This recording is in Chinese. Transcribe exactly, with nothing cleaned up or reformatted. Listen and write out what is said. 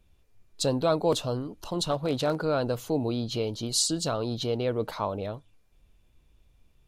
诊断过程通常会将个案的父母意见及师长意见列入考量。